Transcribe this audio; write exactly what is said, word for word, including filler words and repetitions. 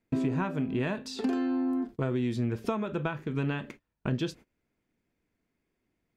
If you haven't yet, where we're using the thumb at the back of the neck and just